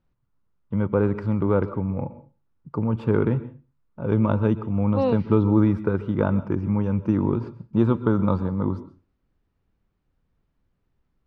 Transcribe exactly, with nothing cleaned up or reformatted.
y me parece que es un lugar como, como chévere. Además hay como unos Uf, templos budistas gigantes y muy antiguos y eso pues no sé, me gusta.